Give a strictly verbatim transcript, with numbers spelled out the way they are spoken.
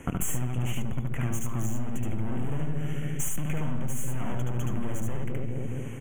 tägliche Podcast-Reihe mit den Leuten. Speaker und Bestseller-Autor Tobias Beck